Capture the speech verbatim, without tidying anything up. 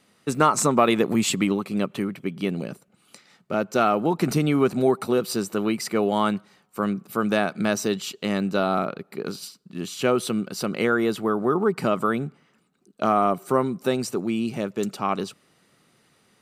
is not somebody that we should be looking up to to begin with. But uh, we'll continue with more clips as the weeks go on from from that message, and uh, just show some some areas where we're recovering uh, from things that we have been taught as